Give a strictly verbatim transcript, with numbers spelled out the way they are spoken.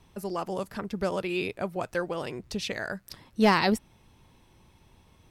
as a level of comfortability of what they're willing to share. Yeah, I was